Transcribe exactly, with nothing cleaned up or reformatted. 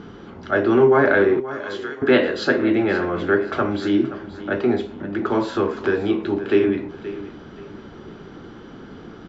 I don't know why I was very bad at sight reading and I was very clumsy. I think it's because of the need to play with